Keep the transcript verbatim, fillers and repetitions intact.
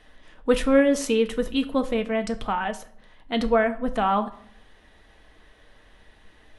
which were received with equal favor and applause, and were, withal,